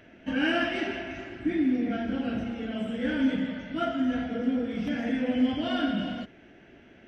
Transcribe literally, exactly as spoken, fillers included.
في المبادرة إلى صيام قبل حلول شهر رمضان.